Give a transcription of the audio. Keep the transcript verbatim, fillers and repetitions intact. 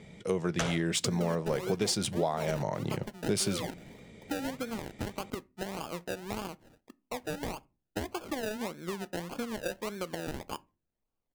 over the years to more of like, well, this is why I'm on you. This is...